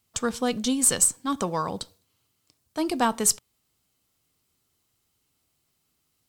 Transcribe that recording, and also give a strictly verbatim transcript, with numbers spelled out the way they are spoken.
to reflect Jesus, not the world. Think about this.